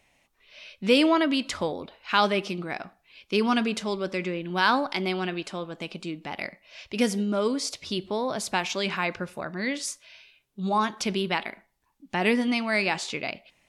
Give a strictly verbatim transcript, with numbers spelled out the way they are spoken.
They want to be told how they can grow. They want to be told what they're doing well, and they want to be told what they could do better. Because most people, especially high performers, want to be better, better than they were yesterday.